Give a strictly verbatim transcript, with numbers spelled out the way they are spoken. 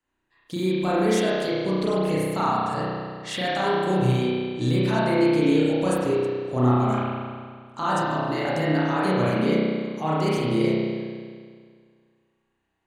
कि परमेश्वर के पुत्रों के साथ शैतान को भी लेखा देने के लिए उपस्थित होना पड़ा। आज हम अपने अध्ययन में आगे बढ़ेंगे और देखेंगे